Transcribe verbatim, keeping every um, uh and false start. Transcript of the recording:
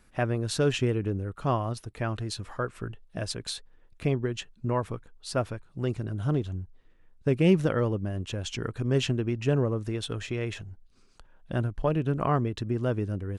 having associated in their cause the counties of Hertford, Essex, Cambridge, Norfolk, Suffolk, Lincoln, and Huntingdon, they gave the Earl of Manchester a commission to be general of the association, and appointed an army to be levied under